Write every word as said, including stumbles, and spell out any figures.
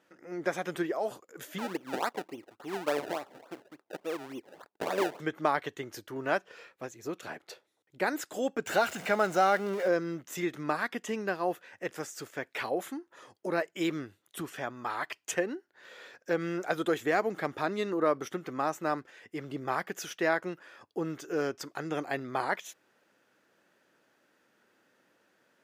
das hat natürlich auch viel mit Marketing zu tun, weil ja irgendwie alles mit Marketing zu tun hat, was ihr so treibt. Ganz grob betrachtet kann man sagen, ähm, zielt Marketing darauf, etwas zu verkaufen oder eben zu vermarkten. Ähm, also durch Werbung, Kampagnen oder bestimmte Maßnahmen eben die Marke zu stärken und äh, zum anderen einen Markt